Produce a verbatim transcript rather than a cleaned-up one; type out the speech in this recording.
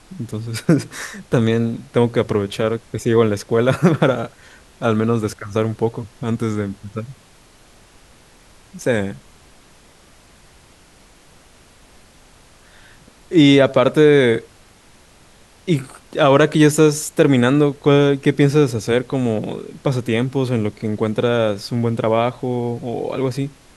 Entonces, también tengo que aprovechar que sigo en la escuela para al menos descansar un poco antes de empezar. Sí. Y aparte, y ahora que ya estás terminando, ¿cuál- ¿qué piensas hacer como pasatiempos en lo que encuentras un buen trabajo o algo así?